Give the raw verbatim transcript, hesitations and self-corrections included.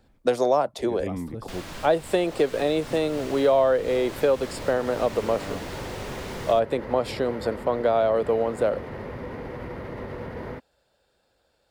there's a lot to yeah, it. Cool. I think, if anything, we are a failed experiment of the mushroom. Uh, I think mushrooms and fungi are the ones that